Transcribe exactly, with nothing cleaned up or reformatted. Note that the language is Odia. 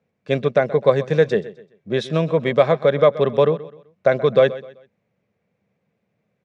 କିନ୍ତୁ ତାଙ୍କୁ କହିଥିଲେ ଯେ ବିଷ୍ଣୁଙ୍କୁ ବିବାହ କରିବା ପୂର୍ବରୁ ତାଙ୍କୁ ଦୈତ୍ୟ